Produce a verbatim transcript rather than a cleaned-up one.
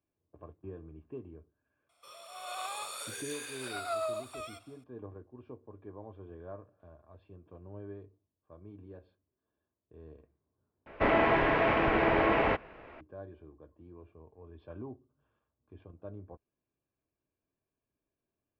a partir del ministerio. Y creo que es el uso eficiente de los recursos porque vamos a llegar a, a ciento nueve familias, eh, sanitarios, educativos o, o de salud, que son tan importantes.